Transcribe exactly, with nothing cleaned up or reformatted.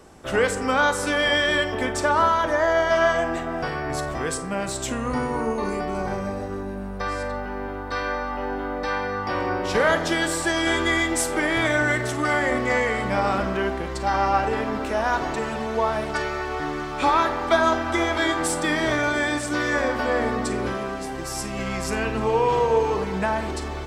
Christmas in Katahdin is Christmas truly blessed. Churches singing, spirits ringing under Katahdin Captain White. Heartfelt giving still is living, 'tis the season, holy night.